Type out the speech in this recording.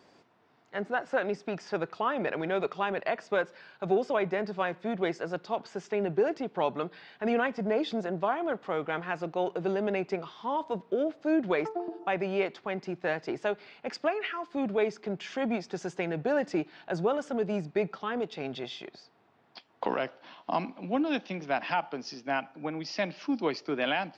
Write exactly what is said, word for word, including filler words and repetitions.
And so that certainly speaks to the climate. And we know that climate experts have also identified food waste as a top sustainability problem. And the United Nations Environment Programme has a goal of eliminating half of all food waste by the year twenty thirty. So explain how food waste contributes to sustainability, as well as some of these big climate change issues. Correct. Um, one of the things that happens is that when we send food waste to the landfill,